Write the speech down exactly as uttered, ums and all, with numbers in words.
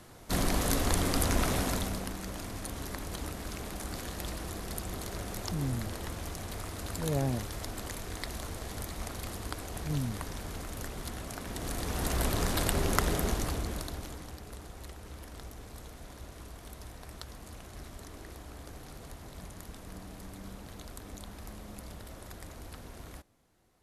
うん。ええ。うん。